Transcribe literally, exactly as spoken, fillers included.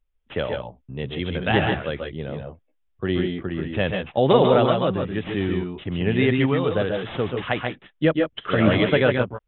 kill niche, even if that is like, like you know, you know pretty, pretty pretty intense. intense. Although, Although what I love is just do community, if you will, is that it's so tight. Yep, yep. Crazy. Like, it's like, like a,